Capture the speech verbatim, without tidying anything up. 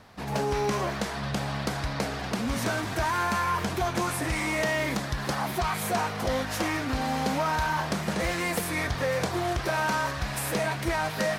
No jantar todos riem, a farsa continua. Ele se pergunta, será que a verdade